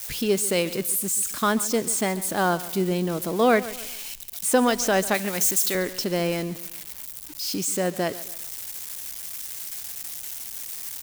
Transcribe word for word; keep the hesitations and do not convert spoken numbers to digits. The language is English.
he is saved. It's this constant sense of, do they know the Lord? So much so, I was talking to my sister today, and she said that